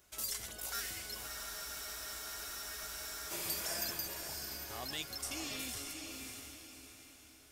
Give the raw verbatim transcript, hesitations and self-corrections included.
I'll make tea.